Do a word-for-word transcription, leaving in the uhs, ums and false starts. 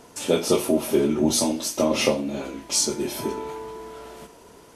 Flatte ce faux fil au son petit temps charnel qui se défile.